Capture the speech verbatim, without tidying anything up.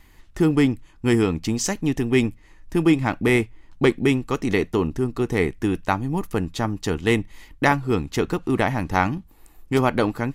thương binh, người hưởng chính sách như thương binh, thương binh hạng B, bệnh binh có tỷ lệ tổn thương cơ thể từ tám mươi mốt phần trăm trở lên đang hưởng trợ cấp ưu đãi hàng tháng, người hoạt động kháng